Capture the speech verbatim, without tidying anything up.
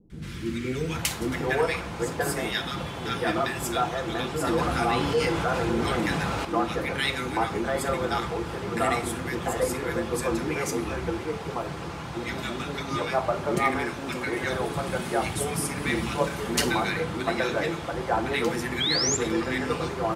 उन्नोवा Twitter में सबसे ज़्यादा पैसा सरकार रही है लॉट के अंदर लॉट के ट्राई करूँगा ढाई सौ रुपये दो सौ अस्सी रुपये दो सौ चल रही है अपना बल का काम है ओपन कर दिया एक सौ अस्सी रुपये मार्केट में मार्केट बदल गए